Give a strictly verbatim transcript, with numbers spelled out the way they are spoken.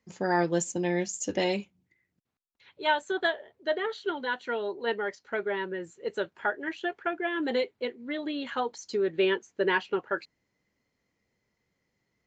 for our listeners today? Yeah, so the, the National Natural Landmarks Program is it's a partnership program, and it, it really helps to advance the national parks